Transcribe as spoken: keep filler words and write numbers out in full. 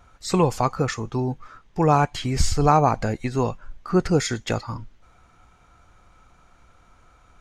斯洛伐克首都布拉提斯拉瓦的一座哥特式教堂。